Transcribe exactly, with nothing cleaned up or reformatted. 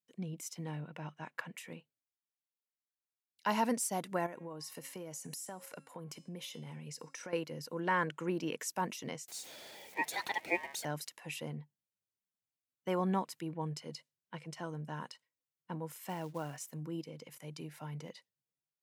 that needs to know about that country. I haven't said where it was for fear some self-appointed missionaries or traders or land-greedy expansionists themselves to push in. They will not be wanted, I can tell them that, and will fare worse than we did if they do find it.